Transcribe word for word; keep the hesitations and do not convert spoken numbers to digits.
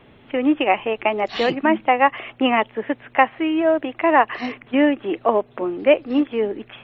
じゅうにじが閉会になっておりましたが、はい、にがつふつか水曜日からじゅうじオープンでにじゅういち